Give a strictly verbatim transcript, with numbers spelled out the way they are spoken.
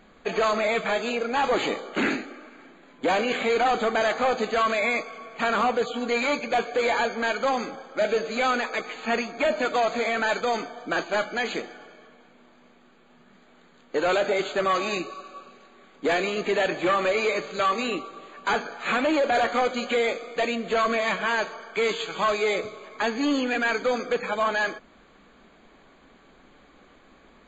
جامعه فقیر نباشه. یعنی خیرات و برکات جامعه تنها به سود یک دسته از مردم و به زیان اکثریت قاطع مردم مصرف نشه. عدالت اجتماعی یعنی اینکه در جامعه اسلامی از همه برکاتی که در این جامعه هست قشرهای عظیم مردم بتوانند